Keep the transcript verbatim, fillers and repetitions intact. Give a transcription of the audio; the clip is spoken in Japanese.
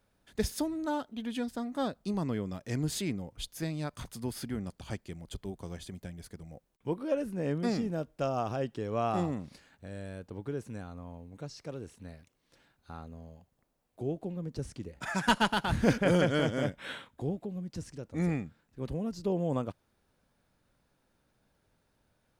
でそんなリルジュンさんが今のような エムシー の出演や活動するようになった背景もちょっとお伺いしてみたいんですけども。僕がですね エムシー になった背景は、うんえー、と僕ですねあの昔からですねあの合コンがめっちゃ好きでうんうん、うん、合コンがめっちゃ好きだったんですよ、うん、友達ともうなんか